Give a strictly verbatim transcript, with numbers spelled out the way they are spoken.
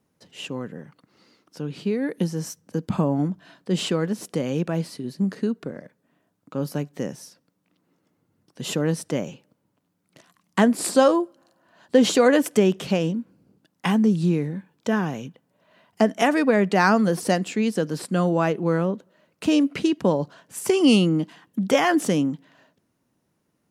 shorter. So here is this, the poem, The Shortest Day by Susan Cooper. It goes like this. The shortest day. And so the shortest day came, and the year died. And everywhere down the centuries of the snow-white world came people singing, dancing